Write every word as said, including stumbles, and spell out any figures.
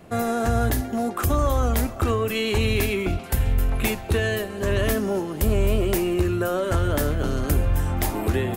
মুখৰ কৰি কিতে মহিলা